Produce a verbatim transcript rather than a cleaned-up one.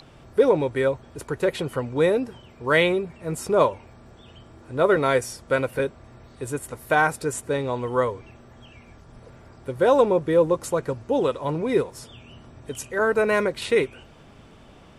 Velomobile is protection from wind, rain, and snow. Another nice benefit is it's the fastest thing on the road. The Velomobile looks like a bullet on wheels. Its aerodynamic shape